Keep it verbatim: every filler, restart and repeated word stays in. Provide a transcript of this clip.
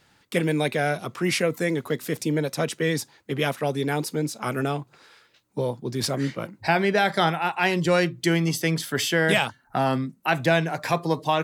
Get him in like a, a pre-show thing, a quick fifteen minute touch base, maybe after all the announcements. I don't know. We'll we'll do something, but have me back on. I, I enjoy doing these things for sure. Yeah. Um, I've done a couple of podcasts